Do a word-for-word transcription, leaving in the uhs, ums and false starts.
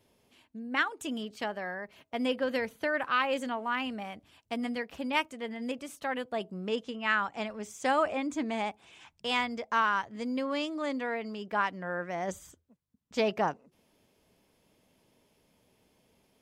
mounting each other, and they go, their third eye is in alignment, and then they're connected, and then they just started like making out, and it was so intimate. And uh, the New Englander in me got nervous. Jacob.